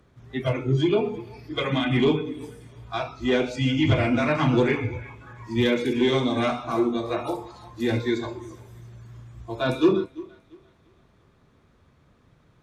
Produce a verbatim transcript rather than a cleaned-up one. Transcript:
এবার বুঝিল, এবার মানিল। আর জিআরসি এবার আন্ডারা কাম করে, জিআরসি লিও নরা তালুকাত রাখো, জিআরসি সাপোর্ট কথা